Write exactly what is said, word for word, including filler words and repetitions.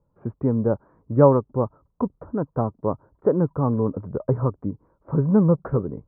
ꯁꯤꯁꯇꯦꯝꯗ ꯌꯥꯎꯔꯛꯄ ꯀꯨꯞꯊꯅ ꯇꯥꯛꯄ ꯆꯠꯅ ꯀꯥꯡꯂꯣꯟ ꯑꯗꯨꯗ ꯑꯩꯍꯥꯛꯇꯤ ꯐꯖꯅ ꯉꯛꯈ꯭ꯔꯕꯅꯤ꯫